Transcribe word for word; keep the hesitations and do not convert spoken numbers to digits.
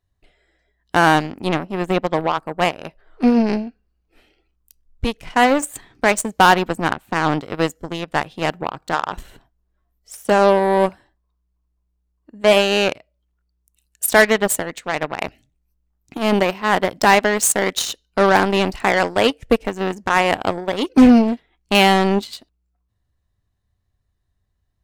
um, you know, he was able to walk away. Mm-hmm. Because Bryce's body was not found, it was believed that he had walked off. So they started a search right away. And they had divers search around the entire lake because it was by a lake. Mm-hmm. And